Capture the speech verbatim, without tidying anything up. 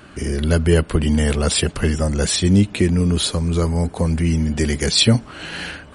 Et l'abbé Apollinaire, l'ancien président de la C E N I C, et nous, nous sommes, avons conduit une délégation